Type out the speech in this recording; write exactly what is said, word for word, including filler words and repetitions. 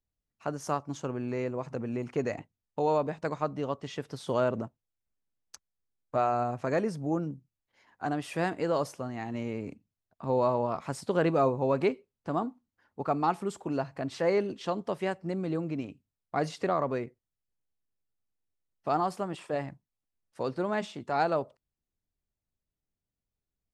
لحد الساعه اتناشر بالليل، واحدة بالليل كده يعني. هو بيحتاجوا حد يغطي الشيفت الصغير ده. ف... فجالي زبون، انا مش فاهم ايه ده اصلا يعني. هو هو حسيته غريب قوي. هو جه تمام، وكان معاه الفلوس كلها، كان شايل شنطه فيها اتنين مليون جنيه وعايز يشتري عربيه. فانا اصلا مش فاهم. فقلت له ماشي تعالى وبت...